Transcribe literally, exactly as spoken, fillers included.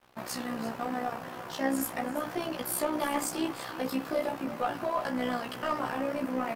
Like, oh my god, she has this enema thing, it's so nasty, like you put it up your butthole and then I'm like, oh my, I don't even want to